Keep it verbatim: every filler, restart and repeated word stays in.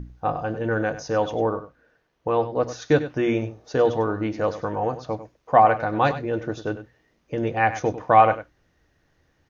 uh, an internet sales order. Well, let's skip the sales order details for a moment. So product, I might be interested in the actual product